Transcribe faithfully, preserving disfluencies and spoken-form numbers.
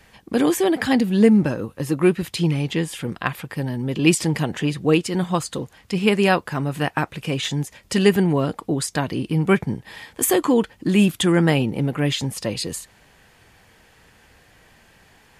but also in a kind of limbo as a group of teenagers from African and Middle Eastern countries wait in a hostel to hear the outcome of their applications to live and work or study in Britain, the so-called leave to remain immigration status.